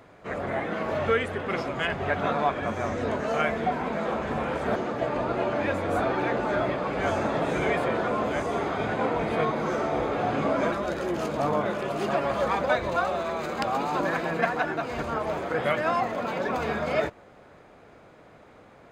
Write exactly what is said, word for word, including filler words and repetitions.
To je isti pršut, ne? Ja ću vam ovako da pevam. Ajde. Ja sam sam rekao, ja sam televiziju. Halo. Ne, ne, ne.